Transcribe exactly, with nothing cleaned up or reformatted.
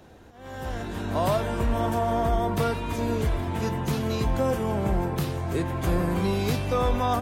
और मोहब्बत कितनी करूं, इतनी तो